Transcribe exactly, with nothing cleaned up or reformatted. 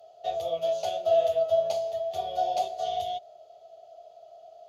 Révolutionnaire.